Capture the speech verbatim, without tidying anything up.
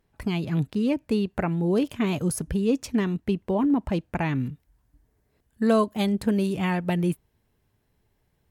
ថ្ងៃអង្គារទីប្រាំមួយខែឧសភាឆ្នាំពីរពាន់ម្ភៃប្រាំលោក Anthony Albanese